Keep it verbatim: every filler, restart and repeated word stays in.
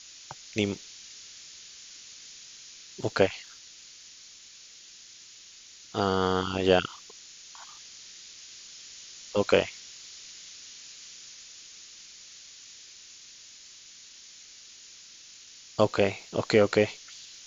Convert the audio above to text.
Ni... Ok. Ah, ya. Ok. Ok. Ok, ok.